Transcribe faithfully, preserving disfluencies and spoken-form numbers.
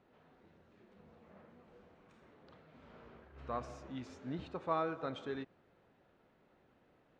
Das ist nicht der Fall. Dann stelle ich